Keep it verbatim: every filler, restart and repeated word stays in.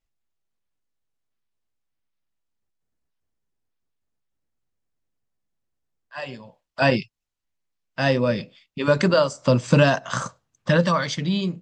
ايوه ايوه ايوه ايوه. يبقى كده يا اسطى الفراخ تلاتة وعشرين،